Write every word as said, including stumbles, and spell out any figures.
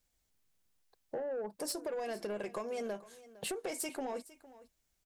Uh, está súper bueno, te lo recomiendo. Yo empecé como,